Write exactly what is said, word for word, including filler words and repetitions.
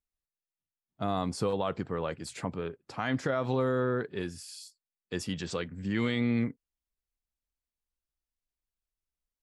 Um, so a lot of people are like, is Trump a time traveler? Is is he just like viewing